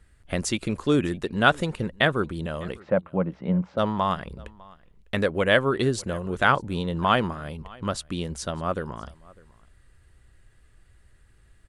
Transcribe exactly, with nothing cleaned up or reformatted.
Hence he concluded that nothing can ever be known except what is in some mind, and that whatever is known without being in my mind must be in some other mind.